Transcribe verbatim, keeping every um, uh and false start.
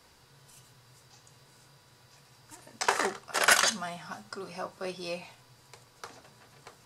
Oh, I have my hot glue helper here.